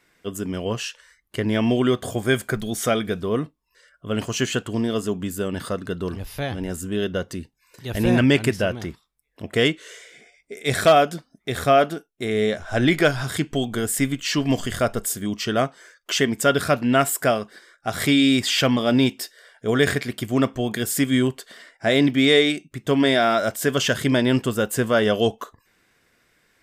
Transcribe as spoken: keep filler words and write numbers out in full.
את זה מראש, כי אני אמור להיות חובב כדורסל גדול, אבל אני חושב שהטורניר הזה הוא ביזיון אחד גדול. יפה. ואני אסביר את דעתי. יפה. אני אנמק את דעתי. אוקיי? אחד, אחד, אה, הליגה הכי פרוגרסיבית שוב מוכיחה את הצביעות שלה, כשמצד אחד נסקר הכי שמרנית, הולכת לכיוון הפרוגרסיביות, ה-אן בי איי, פתאום הצבע שהכי מעניין אותו זה הצבע הירוק.